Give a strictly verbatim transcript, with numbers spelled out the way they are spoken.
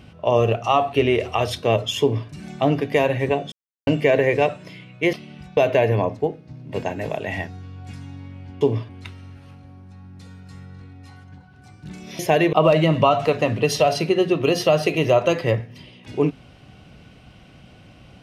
और आपके लिए आज का शुभ अंक क्या रहेगा, अंक क्या रहेगा, इस बात आज हम आपको बताने वाले हैं। शुभ सारी अब आइए हम बात करते हैं वृष राशि की। तो जो वृष राशि के जातक है उन